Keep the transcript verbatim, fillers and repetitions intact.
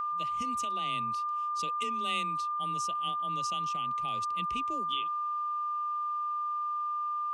the hinterland, so inland on the uh, on the Sunshine Coast, and people. Yeah.